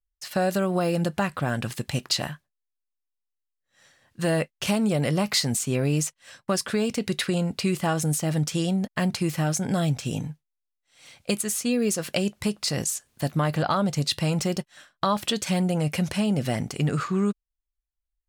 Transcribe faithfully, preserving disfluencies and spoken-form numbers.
further away in the background of the picture. The Kenyan election series was created between two thousand seventeen and two thousand nineteen. It's a series of eight pictures that Michael Armitage painted after attending a campaign event in Uhuru